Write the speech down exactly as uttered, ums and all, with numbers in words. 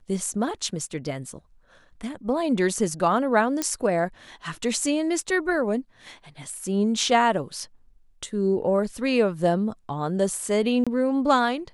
This much, Mister Denzil. That Blinders has gone around the square after seeing Mister Berwin and has seen shadows, two or three of them on the sitting-room blind,